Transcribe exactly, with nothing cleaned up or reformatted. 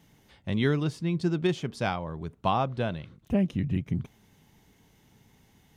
And you're listening to the Bishop's Hour with Bob Dunning. Thank you, Deacon.